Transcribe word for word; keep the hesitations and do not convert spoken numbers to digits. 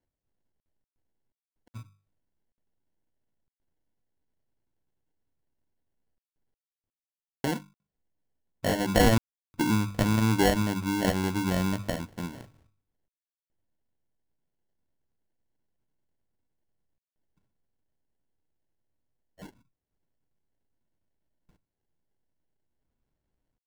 Ben insanın görmediği yerleri görme sensinde.